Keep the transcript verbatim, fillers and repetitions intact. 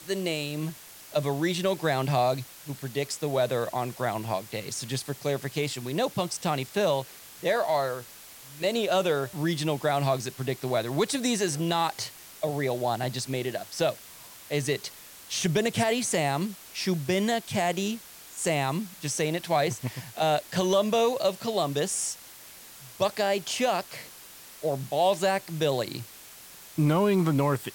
the name of a regional groundhog who predicts the weather on Groundhog Day. So just for clarification, we know Punxsutawney Phil. There are many other regional groundhogs that predict the weather. Which of these is not a real one? I just made it up. So is it Shubenacadie Sam, Shubenacadie Sam, just saying it twice, uh, Columbo of Columbus, Buckeye Chuck, or Balzac Billy? Knowing the North